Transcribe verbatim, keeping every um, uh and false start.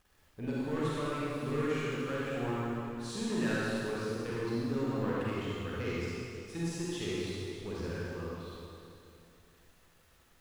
and the corresponding flourish of the French horn soon announced to us that there was no more occasion for haste, since the chase was at a close.